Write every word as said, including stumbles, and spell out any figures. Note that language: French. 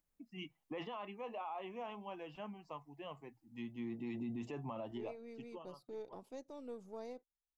Si les gens arrivaient, arrivaient à un moment, les gens même s'en foutaient en fait de, de, de, de, de cette maladie-là. Oui, oui, oui, Surtout en parce que Afrique, en quoi. fait, on ne voyait